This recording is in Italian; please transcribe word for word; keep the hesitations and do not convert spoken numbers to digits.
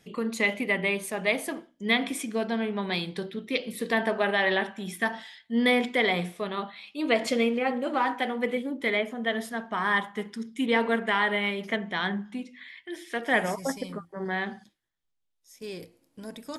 I concerti da adesso adesso neanche si godono il momento, tutti soltanto a guardare l'artista nel telefono. Invece negli anni novanta non vedevi un telefono da nessuna parte, tutti lì a guardare i cantanti. È stata Sì, sì, roba sì. secondo me. Sì, non ricordo